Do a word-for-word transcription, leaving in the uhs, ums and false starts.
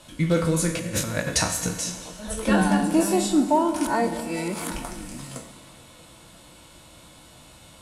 übergroße Käfer ertastet. Das ist ein Boden eigentlich.